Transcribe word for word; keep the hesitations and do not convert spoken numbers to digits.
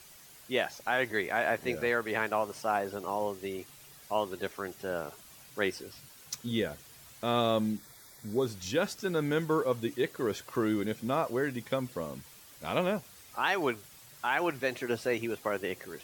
Yes, I agree. I, I think yeah. they are behind all the size and all of the all of the different uh, races. Yeah. Um, was Justin a member of the Icarus crew? And if not, where did he come from? I don't know. I would I would venture to say he was part of the Icarus